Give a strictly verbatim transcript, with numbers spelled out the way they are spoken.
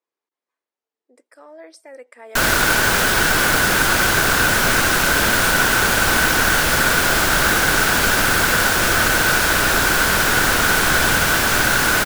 The colors that the kayak